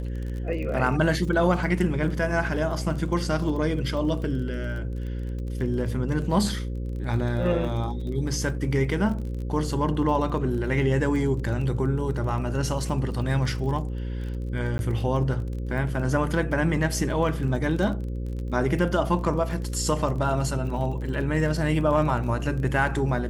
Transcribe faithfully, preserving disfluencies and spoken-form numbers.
ايوه انا ايوه. عمال اشوف الاول حاجات المجال بتاعي. انا حاليا اصلا في كورس هاخده قريب ان شاء الله في ال في ال في مدينه نصر، على امم. على يوم السبت الجاي كده. كورس برضه له علاقه بالعلاج اليدوي والكلام ده كله، تبع مدرسه اصلا بريطانيه مشهوره آه، في الحوار ده، فاهم؟ فانا زي ما قلت لك بنمي نفسي الاول في المجال ده، بعد كده ابدا افكر بقى في حته السفر بقى مثلا. ما هو الالماني ده مثلا هيجي بقى مع المعادلات بتاعته، مع